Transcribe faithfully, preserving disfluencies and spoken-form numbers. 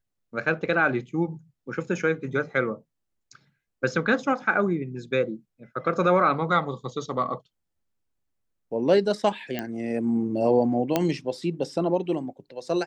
دخلت كده على اليوتيوب وشفت شويه فيديوهات حلوه، بس ما كانتش واضحه قوي بالنسبه لي، يعني فكرت ادور على موجع متخصصه بقى اكتر. والله ده صح، يعني م- هو موضوع مش بسيط، بس انا برضو لما كنت بصلح